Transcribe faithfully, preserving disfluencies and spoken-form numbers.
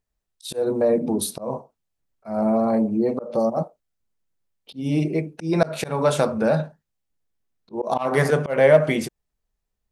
चल मैं एक पूछता हूँ। आ, ये बता कि एक तीन अक्षरों का शब्द है। तो आगे से पढ़ेगा पीछे।